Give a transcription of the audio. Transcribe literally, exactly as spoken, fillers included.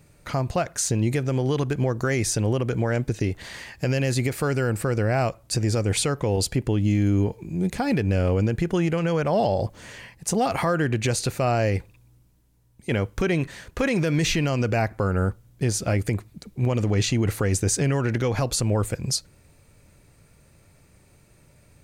complex, and you give them a little bit more grace and a little bit more empathy. And then as you get further and further out to these other circles, people you kind of know, and then people you don't know at all, it's a lot harder to justify, you know, putting putting the mission on the back burner is, I think, one of the ways she would phrase this, in order to go help some orphans.